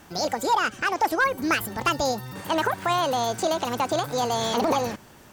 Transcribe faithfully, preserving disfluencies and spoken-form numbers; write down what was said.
Él considera anotó su gol más importante. El mejor fue el de Chile, que le metió a Chile, y el de... El, el, el,